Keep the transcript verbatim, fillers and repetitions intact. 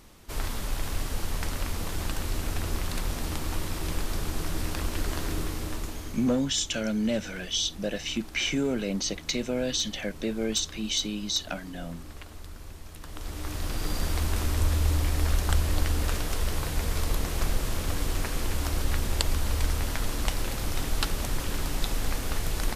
Most are omnivorous, but a few purely insectivorous and herbivorous species are known.